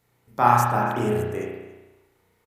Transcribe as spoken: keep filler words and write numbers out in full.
päästää irti.